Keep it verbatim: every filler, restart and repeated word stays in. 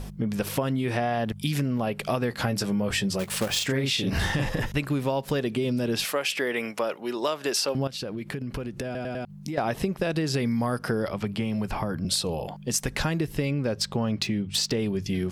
maybe the fun you had, even like other kinds of emotions like frustration. I think we've all played a game that is frustrating, but we loved it so much that we couldn't put it down. Yeah, I think that is a marker of a game with heart and soul. It's the kind of thing that's going to stay with you